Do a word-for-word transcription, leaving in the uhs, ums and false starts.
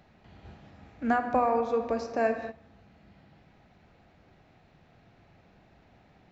на паузу поставь